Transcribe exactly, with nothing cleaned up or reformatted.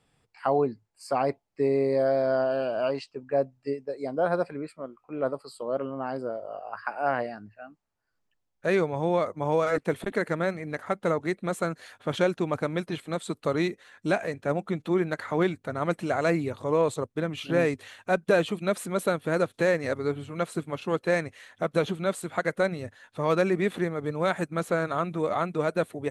حاولت، ساعدت، آه، عشت بجد. ده يعني ده الهدف اللي بيشمل كل الاهداف الصغيره اللي انا عايز احققها يعني، فاهم؟ ايوه، ما هو ما هو انت الفكره كمان انك حتى لو جيت مثلا فشلت وما كملتش في نفس الطريق، لا انت ممكن تقول انك حاولت، انا عملت اللي عليا خلاص، ربنا مش مم. رايد. ابدا اشوف نفسي مثلا في هدف تاني، ابدا اشوف نفسي في مشروع تاني، ابدا اشوف نفسي في حاجه تانية. فهو ده اللي بيفرق ما بين واحد مثلا عنده عنده هدف